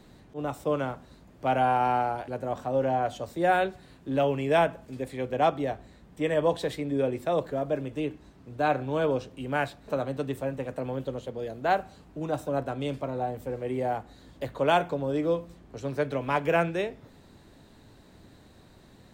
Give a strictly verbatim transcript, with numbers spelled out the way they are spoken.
una zona para la trabajadora social, la unidad de fisioterapia tiene boxes individualizados que va a permitir dar nuevos y más tratamientos diferentes que hasta el momento no se podían dar, una zona también para la enfermería escolar, como digo, pues un centro más grande.